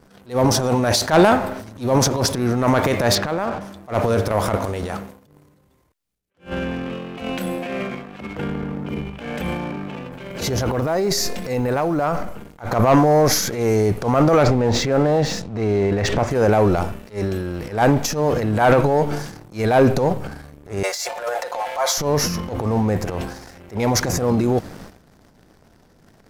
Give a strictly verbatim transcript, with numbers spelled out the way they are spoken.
le vamos a dar una escala y vamos a construir una maqueta a escala para poder trabajar con ella. Si os acordáis, en el aula acabamos eh, tomando las dimensiones del espacio del aula, el, el ancho, el largo y el alto, eh, simplemente con pasos o con un metro. Teníamos que hacer un dibujo.